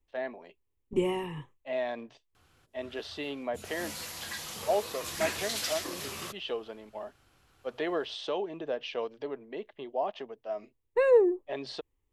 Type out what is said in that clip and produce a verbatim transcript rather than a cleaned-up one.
family. Yeah. And and just seeing my parents also, my parents aren't into T V shows anymore, but they were so into that show that they would make me watch it with them. And so